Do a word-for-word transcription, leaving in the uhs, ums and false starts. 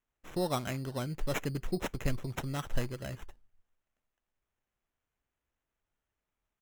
Vorrang eingeräumt, was der Betrugsbekämpfung zum Nachteil gereicht.